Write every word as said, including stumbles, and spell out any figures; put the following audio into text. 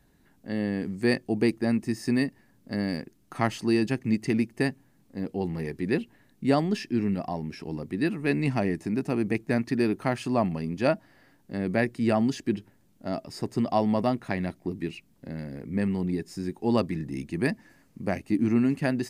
e, ve o beklentisini e, karşılayacak nitelikte e, olmayabilir. Yanlış ürünü almış olabilir ve nihayetinde tabii beklentileri karşılanmayınca e, belki yanlış bir e, satın almadan kaynaklı bir e, memnuniyetsizlik olabildiği gibi belki ürünün kendisi